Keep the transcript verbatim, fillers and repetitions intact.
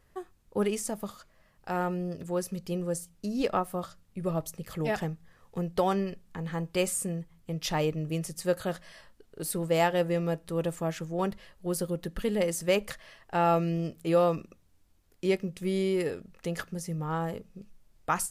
Oder ist es einfach ähm, was mit dem, was ich einfach überhaupt nicht klar komme. Ja. Und dann anhand dessen entscheiden, wenn es jetzt wirklich so wäre, wie man da davor schon wohnt, rosarote Brille ist weg, ähm, ja, irgendwie denkt man sich mal, passt